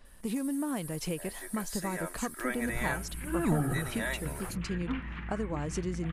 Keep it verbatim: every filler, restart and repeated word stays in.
The human mind, I take it, must have either comfort in the past or hope in the future, he continued. Otherwise it is in